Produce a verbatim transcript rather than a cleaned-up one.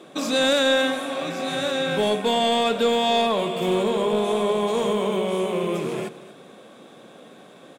بابا دعا کن